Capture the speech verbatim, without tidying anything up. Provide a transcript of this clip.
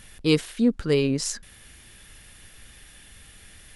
If you please.